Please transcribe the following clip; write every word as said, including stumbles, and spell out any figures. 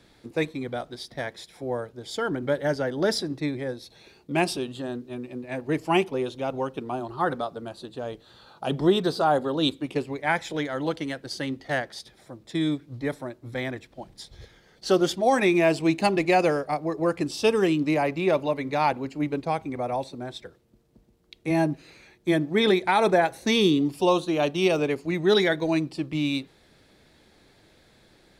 thinking about this text for the sermon, but as I listened to his message, and, and, and frankly, as God worked in my own heart about the message, I, I breathed a sigh of relief, because we actually are looking at the same text from two different vantage points. So this morning, as we come together, uh, we're, we're considering the idea of loving God, which we've been talking about all semester. And, and really, out of that theme flows the idea that if we really are going to be